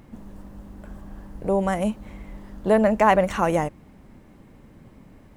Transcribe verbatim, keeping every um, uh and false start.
รู้ไหมเรื่องนั้นกลายเป็นข่าวใหญ่